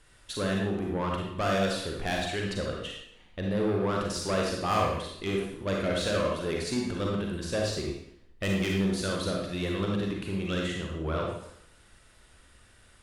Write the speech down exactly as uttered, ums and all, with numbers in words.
Land will be wanted by us for pasture and tillage, and they will want a slice of ours if, like ourselves, they exceed the limit of necessity and give themselves up to the unlimited accumulation of wealth.